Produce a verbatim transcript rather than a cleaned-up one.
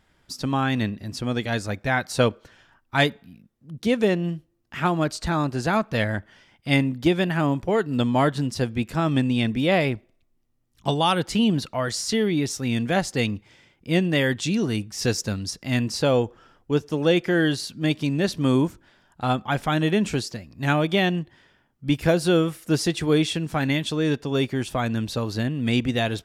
to mind and, and some other guys like that. So I, given how much talent is out there and given how important the margins have become in the N B A, a lot of teams are seriously investing in their G League systems. And so with the Lakers making this move, um, I find it interesting. Now, again, because of the situation financially that the Lakers find themselves in, maybe that is